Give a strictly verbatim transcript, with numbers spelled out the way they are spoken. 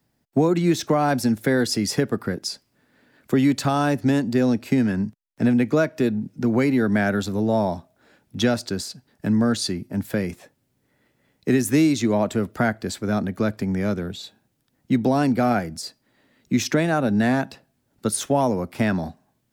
Woe to you, scribes and Pharisees, hypocrites! For you tithe mint, dill, and cumin, and have neglected the weightier matters of the law, justice, and mercy, and faith. It is these you ought to have practiced without neglecting the others. You blind guides! You strain out a gnat, but swallow a camel.